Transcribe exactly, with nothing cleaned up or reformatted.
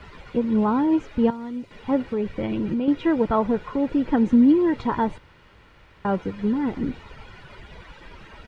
It lies beyond everything. Nature, with all her cruelty, comes nearer to us, crowds of men.